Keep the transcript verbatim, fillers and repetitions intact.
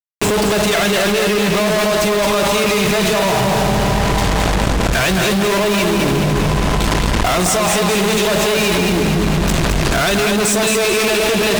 الخطبة عن أمير البررة وقتيل الفجرة، عن ذي النورين، عن صاحب الهجرتين، عن المصلي إلى القبلة